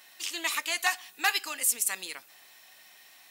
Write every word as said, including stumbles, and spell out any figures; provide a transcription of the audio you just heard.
مثل ما حكيتها ما بيكون اسمي سميرة.